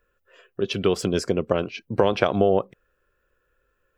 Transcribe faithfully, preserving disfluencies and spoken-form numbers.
Richard Dawson is going to branch branch out more.